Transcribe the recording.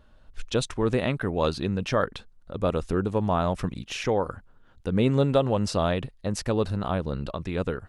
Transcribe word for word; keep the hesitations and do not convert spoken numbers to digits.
just where the anchor was in the chart, about a third of a mile from each shore, the mainland on one side and Skeleton Island on the other.